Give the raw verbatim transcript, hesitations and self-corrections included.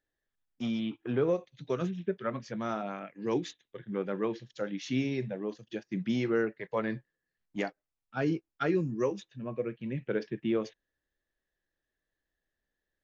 Y luego, ¿tú conoces este programa que se llama Roast? Por ejemplo, The Roast of Charlie Sheen, The Roast of Justin Bieber, que ponen, ya, hay, hay un roast, no me acuerdo quién es, pero este tío